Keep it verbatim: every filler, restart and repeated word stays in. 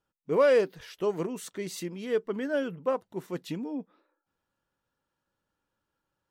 Бывает, что в русской семье поминают бабку Фатиму,